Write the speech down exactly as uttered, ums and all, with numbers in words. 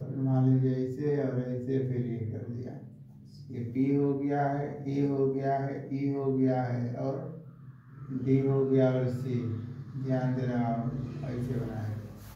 मान लीजिए ऐसे और ऐसे फिर ये कर दिया, ये पी हो गया है, ए हो गया है, ई हो गया है और डी हो गया और सी। ध्यान देना, ऐसे बनाए।